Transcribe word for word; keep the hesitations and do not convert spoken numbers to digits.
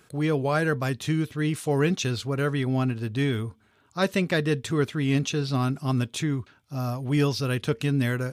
wheel wider by two, three, four inches, whatever you wanted to do. I think I did two or three inches on, on the two uh, wheels that I took in there to,